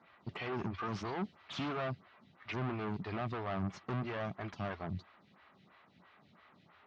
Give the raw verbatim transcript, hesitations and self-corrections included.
located in Brazil, Cuba, Germany, the Netherlands, India and Thailand.